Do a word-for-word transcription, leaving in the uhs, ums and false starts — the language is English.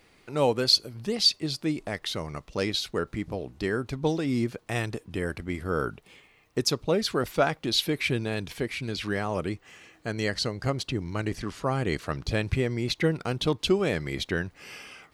No, this this is the X Zone, a place where people dare to believe and dare to be heard. It's a place where fact is fiction and fiction is reality, and the X Zone comes to you Monday through Friday from ten p.m. Eastern until two a.m. Eastern